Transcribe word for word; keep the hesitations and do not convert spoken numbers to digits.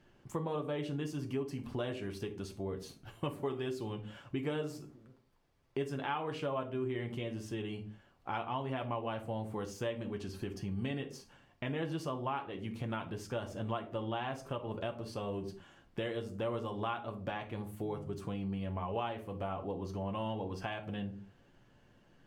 For motivation, this is guilty pleasure, Stick to Sports, for this one. Because it's an hour show I do here in Kansas City. I only have my wife on for a segment, which is fifteen minutes. And there's just a lot that you cannot discuss. And like the last couple of episodes, there is there was a lot of back and forth between me and my wife about what was going on, what was happening.